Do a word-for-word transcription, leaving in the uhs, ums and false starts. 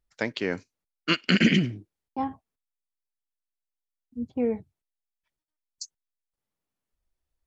Thank you. Yeah. Thank you.